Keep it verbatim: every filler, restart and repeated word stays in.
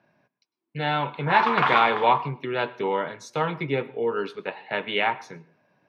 Now, imagine a guy walking through that door and starting to give orders with a heavy accent.